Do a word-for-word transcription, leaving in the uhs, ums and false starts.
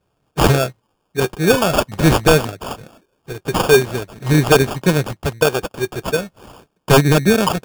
Lama zdarzać, zaryzykować i poddawać krytyce, to zabiorą